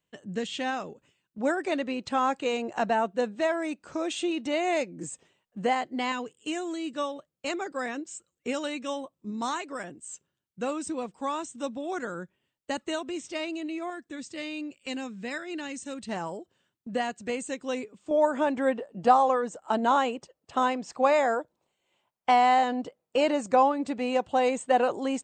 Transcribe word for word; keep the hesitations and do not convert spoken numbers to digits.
the show. We're going to be talking about the very cushy digs that now illegal immigrants, illegal migrants, those who have crossed the border, that they'll be staying in New York. They're staying in a very nice hotel that's basically four hundred dollars a night, Times Square. And it is going to be a place that at least